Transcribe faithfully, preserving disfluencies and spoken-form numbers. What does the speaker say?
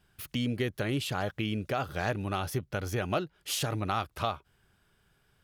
Team کے تئیں شائقین کا غیر مناسب طرز عمل شرمناک تھا۔